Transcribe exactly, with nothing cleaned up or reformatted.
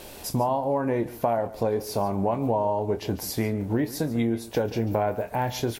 Small ornate fireplace on one wall which had seen recent use judging by the ashes